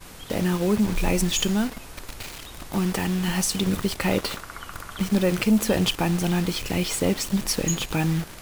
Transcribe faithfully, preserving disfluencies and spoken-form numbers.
mit einer ruhigen und leisen Stimme. Und dann hast du die Möglichkeit, nicht nur dein Kind zu entspannen, sondern dich gleich selbst mit zu entspannen.